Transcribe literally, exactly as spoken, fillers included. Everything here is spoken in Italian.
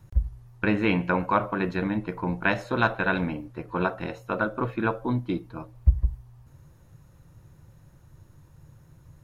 Presenta un corpo leggermente compresso lateralmente, con la testa dal profilo appuntito.